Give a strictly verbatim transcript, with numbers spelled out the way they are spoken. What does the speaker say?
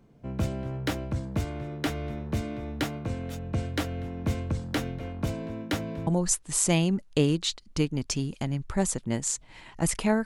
Almost the same aged dignity and impressiveness as characters